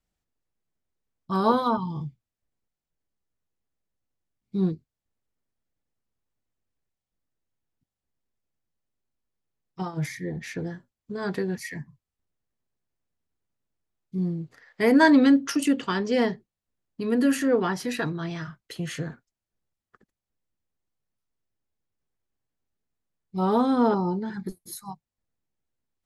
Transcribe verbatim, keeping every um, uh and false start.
哦，嗯，哦，是是的，那这个是，嗯，哎，那你们出去团建，你们都是玩些什么呀？平时？哦，那还不错。